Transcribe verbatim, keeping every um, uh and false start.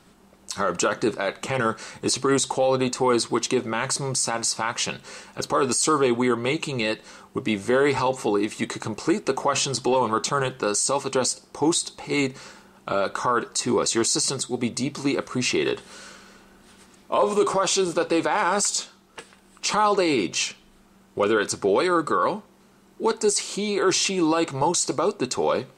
Our objective at Kenner is to produce quality toys which give maximum satisfaction. As part of the survey we are making, it would be very helpful if you could complete the questions below and return it the self-addressed postpaid uh, card to us. Your assistance will be deeply appreciated. Of the questions that they've asked, child age, whether it's a boy or a girl, what does he or she like most about the toy,